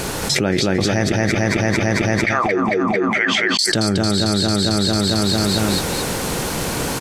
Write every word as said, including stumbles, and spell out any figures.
Slate, slate, slate, heavy, heavy, heavy, heavy, heavy, heavy, stone, stone, stone, stone, stone, stone, stone.